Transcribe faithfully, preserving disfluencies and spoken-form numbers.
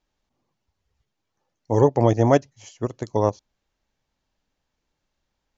урок по математике четвертый класс